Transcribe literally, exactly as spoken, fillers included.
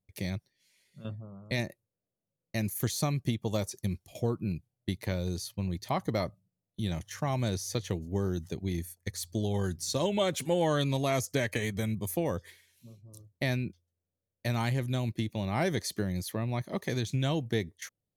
I can. Uh-huh. And, and for some people that's important because when we talk about, you know, trauma is such a word that we've explored so much more in the last decade than before. Uh-huh. And, and I have known people and I've experienced where I'm like, okay, there's no big, tra-